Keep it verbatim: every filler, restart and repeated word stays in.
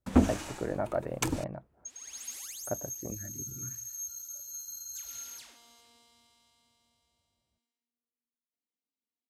入ってくる中でみたいな形になります。